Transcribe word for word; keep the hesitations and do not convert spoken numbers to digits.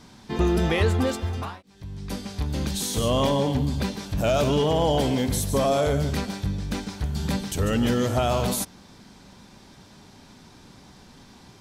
Food business. Some have long expired. Turn your house